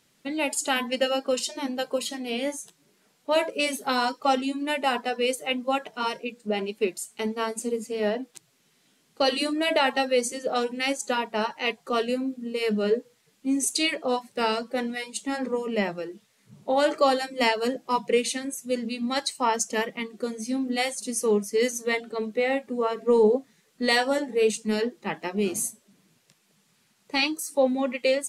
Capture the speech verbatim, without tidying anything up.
And let's start with our question, and the question is, what is a columnar database and what are its benefits? And the answer is here. Columnar databases organize data at column level instead of the conventional row level. All column level operations will be much faster and consume less resources when compared to a row level relational database. Thanks. For more details,